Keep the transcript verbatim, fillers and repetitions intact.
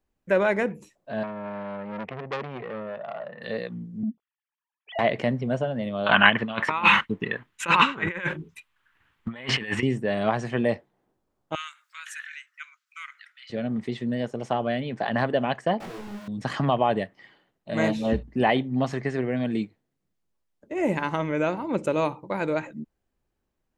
ده بقى جد. آه يعني كسب الدوري آه آه كانتي مثلا، يعني انا عارف ان هو كسب. صح صح ماشي لذيذ، ده واحد صفر لله. اه واحد صفر ليه، يلا دورك. ماشي، وانا مفيش في دماغي اسئله صعبه يعني، فانا هبدا معاك سهل ونسخن مع بعض يعني. ماشي. آه لعيب مصري كسب البريمير ليج. ايه يا عم، ده محمد صلاح. واحد واحد.